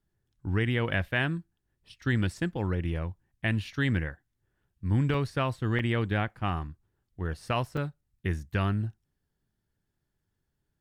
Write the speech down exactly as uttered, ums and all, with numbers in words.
Radio F M, Stream a Simple Radio, and Streameter. Mundo Salsa Radio dot com, where salsa is done